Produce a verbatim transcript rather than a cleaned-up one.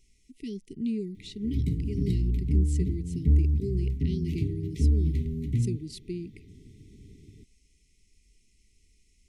felt that New York should not be allowed to consider itself the only alligator in the swamp, so to speak.